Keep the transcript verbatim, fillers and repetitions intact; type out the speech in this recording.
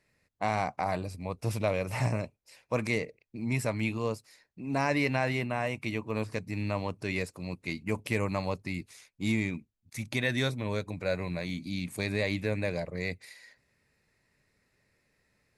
a, a las motos, la verdad. Porque mis amigos, nadie, nadie, nadie que yo conozca tiene una moto y es como que yo quiero una moto y, y si quiere Dios me voy a comprar una. Y, y fue de ahí de donde agarré.